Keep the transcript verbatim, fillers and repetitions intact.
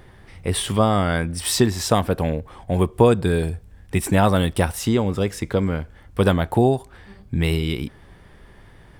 est souvent euh, difficile. C'est ça, en fait. On ne veut pas de, d'itinérance dans notre quartier. On dirait que c'est comme, euh, pas dans ma cour, mais